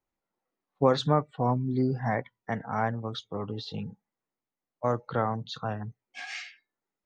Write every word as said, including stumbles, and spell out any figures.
Forsmark formerly had an ironworks producing Ore ground iron.